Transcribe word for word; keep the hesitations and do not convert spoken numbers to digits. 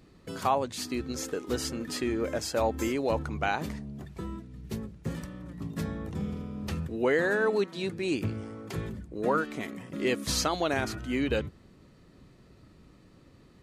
College students that listen to S L B, welcome back. Where would you be working if someone asked you to